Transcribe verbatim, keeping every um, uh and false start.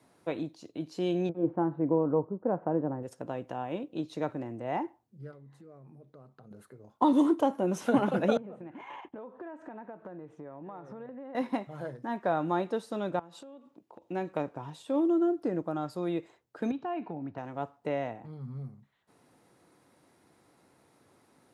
がいちいちにさんしごろくクラスあるじゃないですか、大体、いち学年で。いや、うちはもっとあったんですけど。あ、もっとあったんだ、そうなんだ、いいですね。ろくクラスしかなかったんですよ。まあ、それで、ええ、はい。なんか毎年その合唱こなんか合唱のなんていうのかな、そういう組対抗みたいのがあってうんうん。